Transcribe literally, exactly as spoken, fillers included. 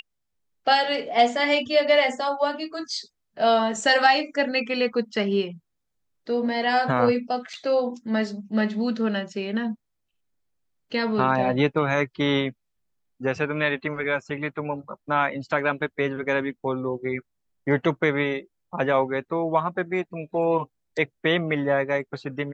पर ऐसा है कि अगर ऐसा हुआ कि कुछ सरवाइव करने के लिए कुछ चाहिए, तो मेरा हाँ। कोई पक्ष तो मज, मजबूत होना चाहिए ना। क्या हाँ बोलते यार, हो? ये तो है कि जैसे तुमने एडिटिंग वगैरह सीख ली, तुम अपना इंस्टाग्राम पे पेज वगैरह भी खोल लोगे, यूट्यूब पे भी आ जाओगे, तो वहां पे भी तुमको एक फेम मिल जाएगा, एक प्रसिद्धि